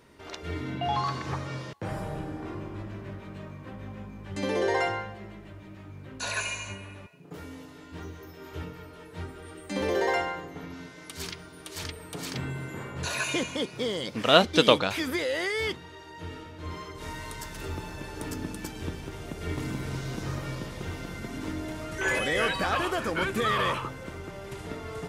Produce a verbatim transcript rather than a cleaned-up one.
Rad, te toca.